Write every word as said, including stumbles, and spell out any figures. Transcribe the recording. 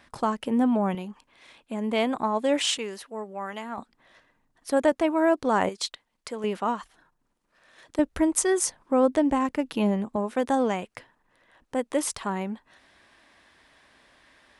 o'clock in the morning, and then all their shoes were worn out, so that they were obliged to leave off. The princes rowed them back again over the lake, but this time